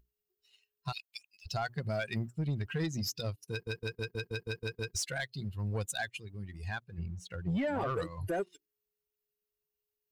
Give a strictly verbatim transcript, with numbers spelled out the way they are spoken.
to talk about, including the crazy stuff that uh, uh, uh, uh, uh, extracting from what's actually going to be happening starting yeah, tomorrow. That,